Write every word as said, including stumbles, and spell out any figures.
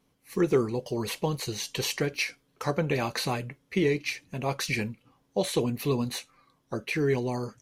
Further local responses to stretch, carbon dioxide, pH, and oxygen also influence arteriolar